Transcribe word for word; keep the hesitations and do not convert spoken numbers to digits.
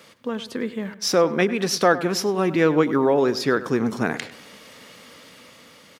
Pleasure to be here. So maybe to start, give us a little idea of what your role is here at Cleveland Clinic.